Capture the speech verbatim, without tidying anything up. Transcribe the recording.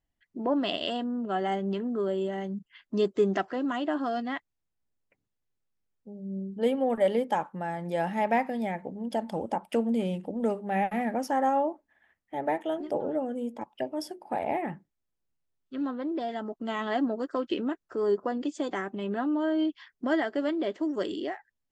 Bố mẹ em gọi là những người ờ, nhiệt tình tập cái máy đó hơn á. Ừ, Lý mua để Lý tập mà giờ hai bác ở nhà cũng tranh thủ tập trung thì cũng được mà, có sao đâu. Hai bác lớn nhưng mà tuổi rồi thì tập cho có sức khỏe. nhưng mà vấn đề là một ngàn lẻ một cái câu chuyện mắc cười quanh cái xe đạp này nó mới mới là cái vấn đề thú vị á.